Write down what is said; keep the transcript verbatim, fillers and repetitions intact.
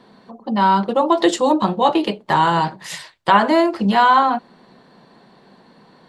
그렇구나. 그런 것도 좋은 방법이겠다. 나는 그냥